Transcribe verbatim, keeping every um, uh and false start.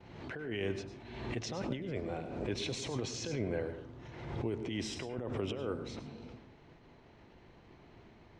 periods, it's not using that. It's just sort of sitting there with these stored up reserves.